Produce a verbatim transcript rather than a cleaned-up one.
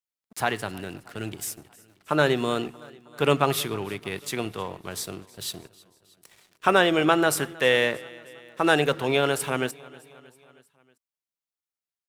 자리 잡는 그런 게 있습니다. 하나님은 그런 방식으로 우리에게 지금도 말씀하십니다. 하나님을 만났을 때 하나님과 동행하는 사람을